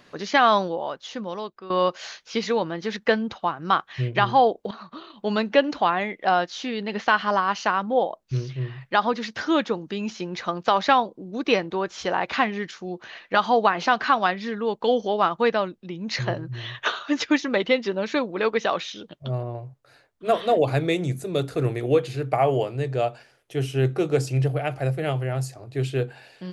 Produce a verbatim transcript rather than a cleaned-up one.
我就像我去摩洛哥，其实我们就是跟团嘛，嗯嗯然后我我们跟团呃去那个撒哈拉沙漠，嗯嗯然后就是特种兵行程，早上五点多起来看日出，然后晚上看完日落，篝火晚会到凌晨，嗯嗯。然后就是每天只能睡五六个小时。哦，那那我还没你这么特种兵，我只是把我那个就是各个行程会安排的非常非常详，就是